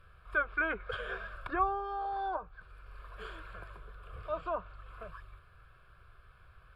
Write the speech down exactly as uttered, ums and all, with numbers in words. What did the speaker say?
Søvnfly! Ja! Altså!